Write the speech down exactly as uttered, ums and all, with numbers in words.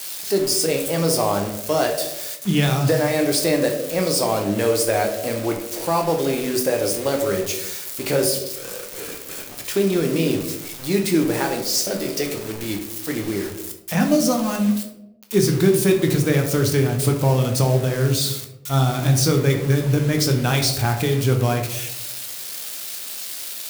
didn't say Amazon, but yeah. then I understand that Amazon knows that and would probably use that as leverage, because between you and me, YouTube having Sunday Ticket would be pretty weird. Amazon is a good fit because they have Thursday Night Football and it's all theirs. Uh, and so they, they that makes a nice package of like,